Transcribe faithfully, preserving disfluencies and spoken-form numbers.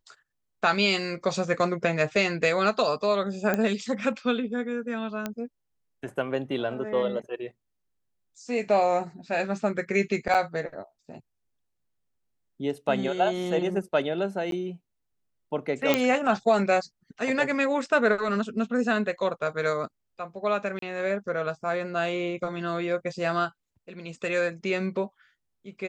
También cosas de conducta indecente, bueno, todo, todo lo que se sabe de la Iglesia Católica que decíamos antes. Se están ventilando todo en la serie. Sí, todo. O sea, es bastante crítica, pero sí. ¿Y españolas? Y... ¿Series españolas hay? Porque sí, hay unas cuantas. Hay okay. una que me gusta, pero bueno, no es, no es precisamente corta, pero tampoco la terminé de ver, pero la estaba viendo ahí con mi novio, que se llama El Ministerio del Tiempo, y que